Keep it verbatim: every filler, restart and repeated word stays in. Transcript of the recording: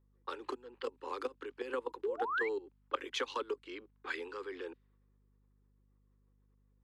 అనుకున్నంత బాగా ప్రిపేర్ అవ్వకపోవడంతో పరీక్ష హాల్లోకి భయంగా వెళ్ళాను.